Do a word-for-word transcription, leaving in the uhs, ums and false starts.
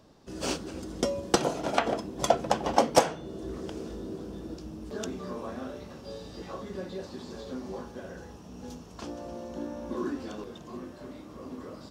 Digestive system work better.